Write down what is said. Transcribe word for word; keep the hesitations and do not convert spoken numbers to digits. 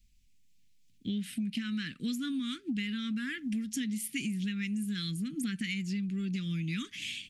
Of, mükemmel. O zaman beraber Brutalist'i izlemeniz lazım. Zaten Adrien Brody oynuyor.